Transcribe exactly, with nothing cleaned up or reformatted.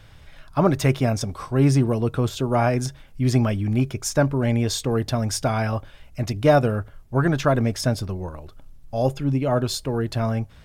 I'm going to take you on some crazy roller coaster rides using my unique extemporaneous storytelling style, and together we're going to try to make sense of the world, all through the art of storytelling